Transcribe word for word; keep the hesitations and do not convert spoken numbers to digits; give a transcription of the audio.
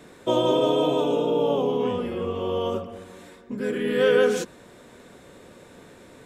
грешен.